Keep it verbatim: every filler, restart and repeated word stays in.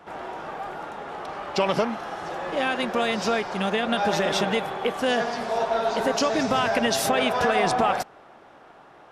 Jonathan? Yeah, I think Brian's right. You know, they haven't had possession. They've, if they're if they're dropping back and there's five players back.